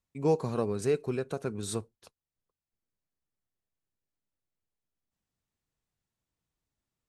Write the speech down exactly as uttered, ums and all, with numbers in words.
جوه كهرباء زي الكليه بتاعتك بالظبط.